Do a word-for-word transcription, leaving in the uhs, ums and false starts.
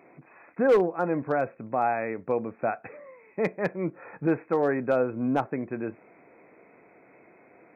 still unimpressed by Boba Fett. And this story does nothing to dis-